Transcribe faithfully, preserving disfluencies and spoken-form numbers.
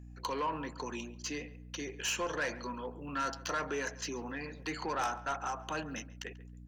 colonne corinzie che sorreggono una trabeazione decorata a palmette.